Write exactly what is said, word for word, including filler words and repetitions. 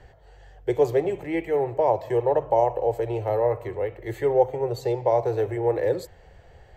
Because when you create your own path, you're not a part of any hierarchy, right? If you're walking on the same path as everyone else,